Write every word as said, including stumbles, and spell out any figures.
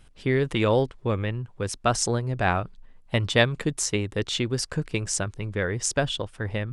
Here the old woman was bustling about, and Jem could see that she was cooking something very special for him.